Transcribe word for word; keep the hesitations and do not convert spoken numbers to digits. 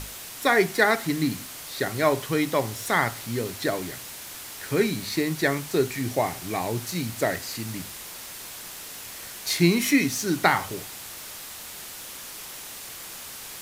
在家庭里想要推动萨提尔教养，可以先将这句话牢记在心里。情绪是大火，